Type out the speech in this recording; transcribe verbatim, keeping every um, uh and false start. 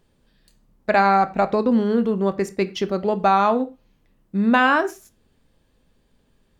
para para todo mundo, numa perspectiva global, mas